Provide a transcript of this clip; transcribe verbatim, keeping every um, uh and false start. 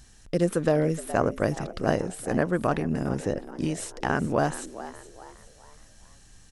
It is a very celebrated place, and everybody knows it, east and west.